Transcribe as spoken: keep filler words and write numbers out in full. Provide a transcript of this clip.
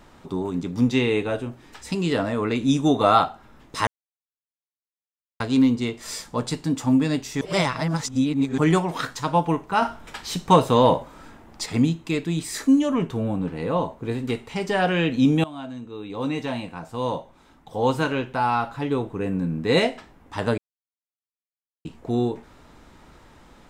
또 이제 문제가 좀 생기잖아요. 원래 이고가 자기는 이제 어쨌든 정변의 주요 왜 알마스 권력을 확 잡아볼까 싶어서 재밌게도 이 승려를 동원을 해요. 그래서 이제 태자를 임명하는 그 연회장에 가서 거사를 딱 하려고 그랬는데 발각이 있고